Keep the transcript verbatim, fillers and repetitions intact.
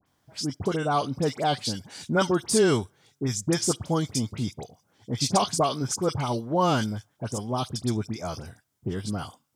actually put it out and take action. Number two is disappointing people. And she talks about in this clip how one has a lot to do with the other. Here's Mel.